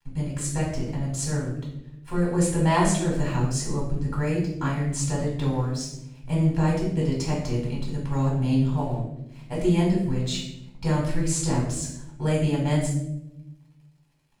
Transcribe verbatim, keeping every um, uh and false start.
been expected and observed, for it was the master of the house who opened the great iron-studded doors and invited the detective into the broad main hall, at the end of which, down three steps, lay the immense